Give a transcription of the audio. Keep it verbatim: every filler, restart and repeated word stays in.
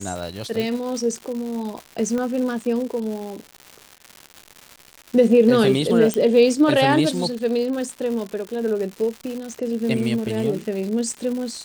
Nada, yo estoy... extremos, es como... Es una afirmación como... Decir, no, el feminismo, el, el, el feminismo el real feminismo... versus el feminismo extremo. Pero claro, lo que tú opinas que es el feminismo real, el feminismo extremo es